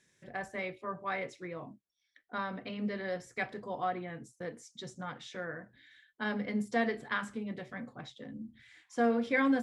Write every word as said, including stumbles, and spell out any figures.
essay for Why It's Real, um, aimed at a skeptical audience that's just not sure. Um, instead, it's asking a different question. So here on the